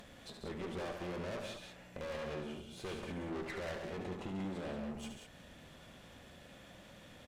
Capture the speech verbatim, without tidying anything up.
that gives off E M Fs and is said to attract entities and